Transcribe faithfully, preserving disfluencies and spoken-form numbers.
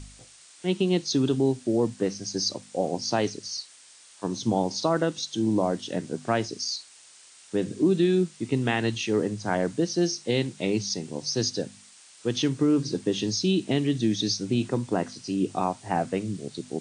making it suitable for businesses of all sizes, from small startups to large enterprises. With Odoo, you can manage your entire business in a single system, which improves efficiency and reduces the complexity of having multiple